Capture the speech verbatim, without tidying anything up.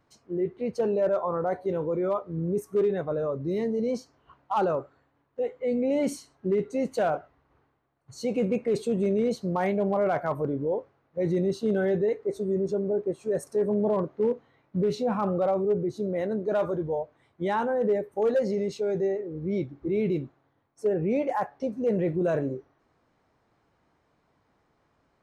literature লেয়ারে অনরা কি নকরিও miss করি না ফেলে দুইজন জিনিস আলোক তো ইংলিশ লিটারেচার শিখে দি কিছু জিনিস মাইন্ড মনে রাখা পড়িব এই জিনিসই নয় দে কিছু জিনিস আমরা কিছু স্টেপ আমরা অর্থ বেশি হাম করা পড়িব বেশি মেহনত করা পড়িব ইয়া নয় দে পয়লা জিনিস হয় দে read reading so read actively and regularly